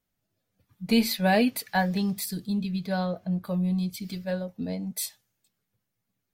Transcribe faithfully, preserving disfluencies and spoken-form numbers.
These rights are linked to individual and community development.